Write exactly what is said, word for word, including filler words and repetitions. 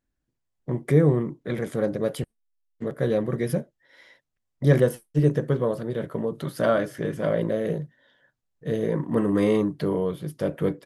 ¿Un qué? Un, el restaurante más chimba que haya hamburguesa. Y al día siguiente, pues vamos a mirar como tú sabes, esa vaina de eh, monumentos, estatuas